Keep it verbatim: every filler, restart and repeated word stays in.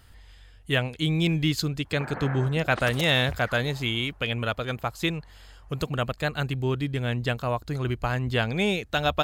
yang ingin disuntikan ke tubuhnya, katanya katanya sih pengen mendapatkan vaksin untuk mendapatkan antibodi dengan jangka waktu yang lebih panjang. Nih tanggapan